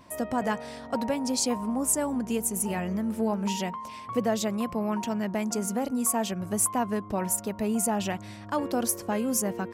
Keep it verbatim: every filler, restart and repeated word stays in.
listopada odbędzie się w Muzeum Diecezjalnym w Łomży. Wydarzenie połączone będzie z wernisażem wystawy Polskie pejzaże autorstwa Józefa